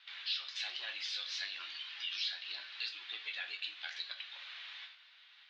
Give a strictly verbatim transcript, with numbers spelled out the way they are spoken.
Sortzaileari zor zaion dirusaria ez luke berarekin partekatuko.